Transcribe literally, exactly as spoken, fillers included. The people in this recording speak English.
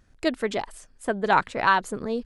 "Good for Jess," said the doctor absently.